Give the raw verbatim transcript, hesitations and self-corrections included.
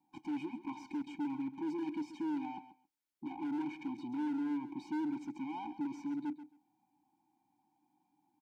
partagé parce que tu m'avais posé la question il y a, il y a un mois, je t'ai dit non, non, impossible, et cetera. Mais c'est de